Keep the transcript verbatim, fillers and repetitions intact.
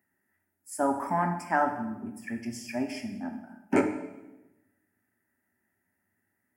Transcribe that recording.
so can't tell you its registration number.